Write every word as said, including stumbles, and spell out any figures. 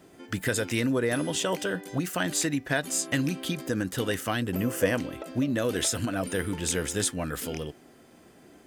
Because at the Inwood Animal Shelter, we find city pets and we keep them until they find a new family. We know there's someone out there who deserves this wonderful little